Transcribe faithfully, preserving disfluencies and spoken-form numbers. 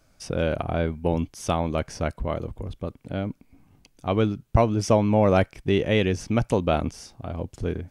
So I won't sound like Zakk Wylde, of course, but um, I will probably sound more like the eighties metal bands. I hopefully